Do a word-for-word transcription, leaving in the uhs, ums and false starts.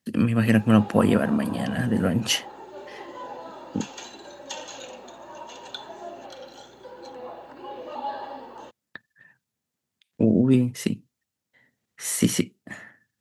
Me imagino que me lo puedo llevar mañana de lunch. Uy, sí. Sí, sí.